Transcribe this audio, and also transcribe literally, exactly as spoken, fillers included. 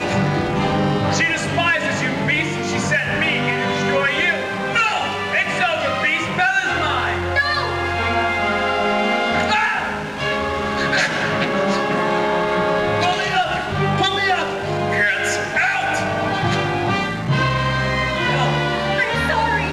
She despises you, Beast, and she sent me here to destroy you. No! It's over, Beast. Bella's mine. No! Ah! Pull me up! Pull me up! Get out! No! I'm sorry.